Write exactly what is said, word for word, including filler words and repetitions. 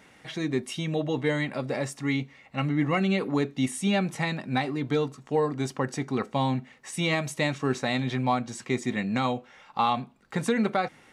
Actually the T-Mobile variant of the S three, and I'm going to be running it with the C M ten nightly build for this particular phone. C M stands for Cyanogen Mod, just in case you didn't know. Um, considering the fact